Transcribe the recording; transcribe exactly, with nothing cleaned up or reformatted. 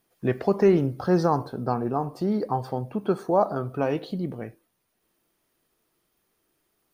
Les protéines présentes dans les lentilles en font toutefois un plat équilibré.